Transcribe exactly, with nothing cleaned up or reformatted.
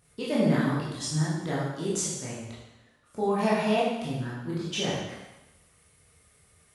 Even now it was not without its effect, for her head came up with a jerk.